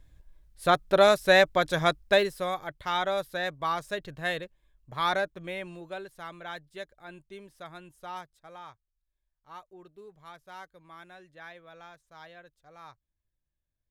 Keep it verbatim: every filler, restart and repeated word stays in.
सत्रह सए पचहत्तरि सँ अठारह सए बासठि धरि भारतमे मुगल साम्राज्यक अन्तिम शहंशाह छलाह आ उर्दू भाषाक मानल जायवला शायर छलाह।